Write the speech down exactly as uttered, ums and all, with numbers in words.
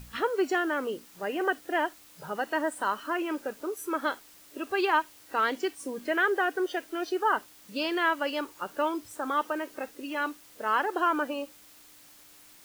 अहं विजानामि, वयमत्र भवतः साहाय्यं कर्तुं स्मः। कृपया काञ्चित् सूचनां दातुं शक्नोषि वा, येन वयम् अकौण्ट् समापनप्रक्रियां प्रारभामहे?